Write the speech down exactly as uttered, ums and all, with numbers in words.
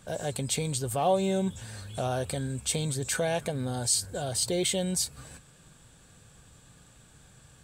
I can change the volume, uh, I can change the track and the uh, stations.